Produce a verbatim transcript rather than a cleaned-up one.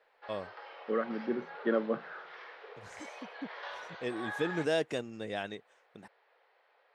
آه. وراح مدّي له سكينة في بطنه. ال الفيلم ده كان يعني من